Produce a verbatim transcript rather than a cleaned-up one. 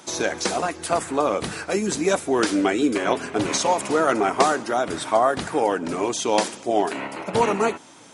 Sex. I like tough love. I use the F word in my email, and the software on my hard drive is hardcore, no soft porn. I bought a mic.